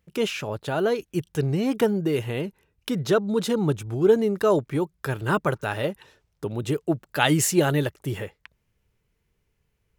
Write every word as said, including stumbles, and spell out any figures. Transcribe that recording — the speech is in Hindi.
कि शौचालय इतने गंदे हैं कि जब मुझे मजबूरन इनका उपयोग करना पड़ता है तो मुझे उबकाई सी आने लगती है।